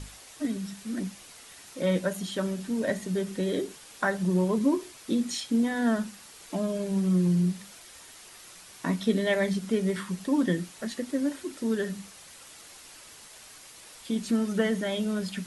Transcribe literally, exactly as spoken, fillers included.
Exatamente. É, eu assistia muito S B T, a Globo, e tinha um, aquele negócio de T V Futura, acho que é T V Futura, que tinha uns desenhos, tipo,